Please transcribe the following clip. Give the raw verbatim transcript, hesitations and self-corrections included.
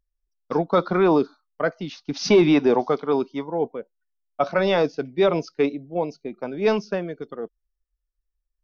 рукокрылых, практически все виды рукокрылых Европы охраняются Бернской и Боннской конвенциями, которые